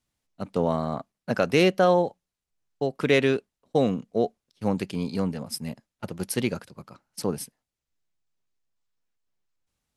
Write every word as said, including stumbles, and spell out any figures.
あとは、なんかデータをこうくれる本を基本的に読んでますね。あと物理学とかか。そうですね。